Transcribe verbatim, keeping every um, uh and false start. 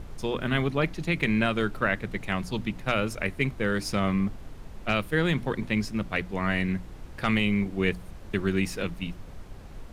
And I would like to take another crack at the council because I think there are some uh, fairly important things in the pipeline coming with the release of V.